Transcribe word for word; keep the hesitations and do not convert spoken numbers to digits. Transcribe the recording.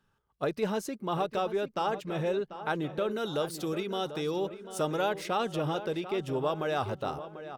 ઐતિહાસિક મહાકાવ્ય Taj Mahal N eternal લવ સ્ટોરીમાં તેઓ સમ્રાટ શાહજહાં તરીકે જોવા મળ્યા હતા.